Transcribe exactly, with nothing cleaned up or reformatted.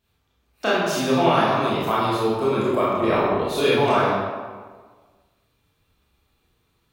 但其实后来他们也发现说根本就管不了我，所以后来